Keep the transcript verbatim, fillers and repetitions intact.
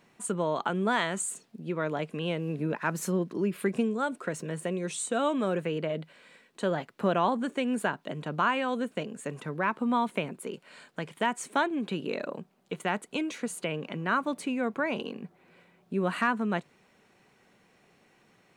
possible unless you are like me and you absolutely freaking love Christmas and you're so motivated to like put all the things up and to buy all the things and to wrap them all fancy. Like if that's fun to you, if that's interesting and novel to your brain, you will have a much